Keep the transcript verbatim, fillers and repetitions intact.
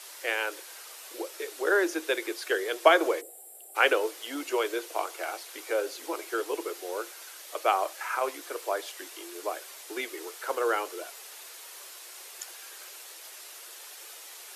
And wh- where is it that it gets scary? And by the way, I know you joined this podcast because you want to hear a little bit more about how you can apply streaking in your life. Believe me, we're coming around to that.